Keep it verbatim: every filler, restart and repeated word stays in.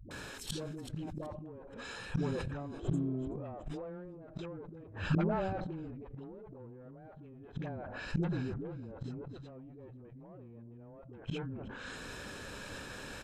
doesn't keep up with when it comes to uh, flaring, that sort of thing. I'm not asking you to get political here. I'm asking you to just kind of, this is your business, and this is how you guys make money, and you know what, there's certain